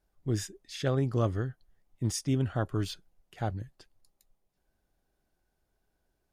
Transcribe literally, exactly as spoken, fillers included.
was Shelley Glover in Stephen Harper's cabinet.